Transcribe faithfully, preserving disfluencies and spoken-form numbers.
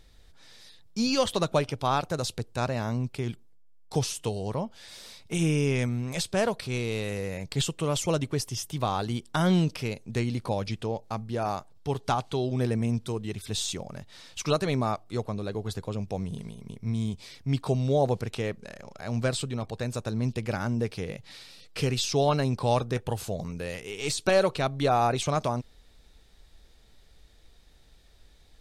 Io sto da qualche parte ad aspettare anche costoro e, e spero che, che sotto la suola di questi stivali anche Daily Cogito abbia portato un elemento di riflessione. Scusatemi, ma io quando leggo queste cose un po' mi, mi, mi, mi commuovo, perché è un verso di una potenza talmente grande che, che risuona in corde profonde, e, e spero che abbia risuonato anche